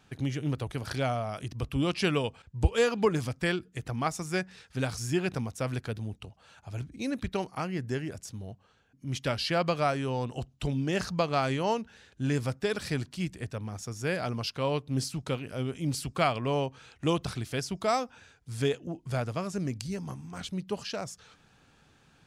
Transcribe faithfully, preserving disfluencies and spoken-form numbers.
אם אתה עוקב אחרי ההתבטאויות שלו, בוער בו לבטל את המס הזה ולהחזיר את המצב לקדמותו. אבל הנה פתאום אריה דרעי עצמו משתעשע ברעיון או תומך ברעיון לבטל חלקית את המס הזה על משקאות מסוכר, עם סוכר, לא, לא תחליפי סוכר, והדבר הזה מגיע ממש מתוך ש"ס.